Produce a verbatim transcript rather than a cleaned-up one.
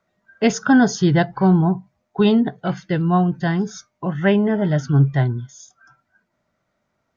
Es conocida como "Queen of the Mountains" o "Reina de las Montañas".